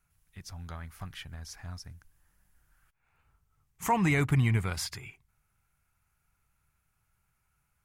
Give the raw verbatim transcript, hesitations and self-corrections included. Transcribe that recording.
its ongoing function as housing. From the Open University.